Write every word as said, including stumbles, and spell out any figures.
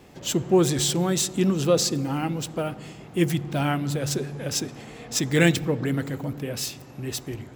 suposições e nos vacinarmos para evitarmos essa, essa, esse grande problema que acontece nesse período.